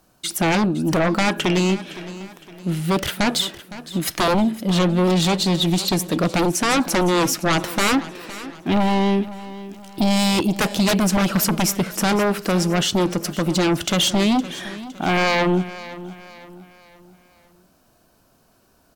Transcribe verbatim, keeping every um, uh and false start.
cel, droga, czyli wytrwać w tym, żeby żyć rzeczywiście z tego tańca, co nie jest łatwe. I, i taki jeden z moich osobistych celów to jest właśnie to, co powiedziałam wcześniej.